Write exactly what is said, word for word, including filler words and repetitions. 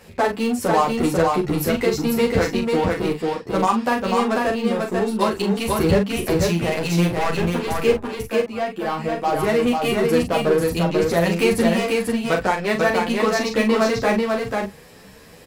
ताकि सवाल थे जबकि दूसरी कश्ती में थर्टी फोर थे। तमाम ताकि और इनकी सेहत की अच्छी है। इन्हें बॉर्डर के पुलिस के दिया गया है। वाज़ेह रहे कि गुज़श्ता बरस इंग्लिश चैनल के जरिए बरतानिया जाने की कोशिश करने वाले करने वाले